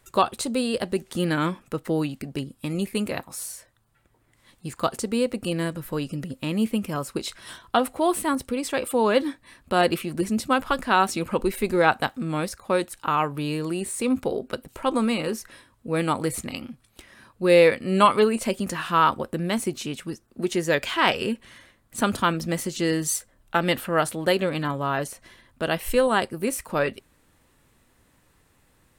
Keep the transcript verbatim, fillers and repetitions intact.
got to be a beginner before you could be anything else. You've got to be a beginner before you can be anything else, which of course sounds pretty straightforward, but if you've listened to my podcast, you'll probably figure out that most quotes are really simple. But the problem is we're not listening. We're not really taking to heart what the message is, which is okay. Sometimes messages are meant for us later in our lives, but I feel like this quote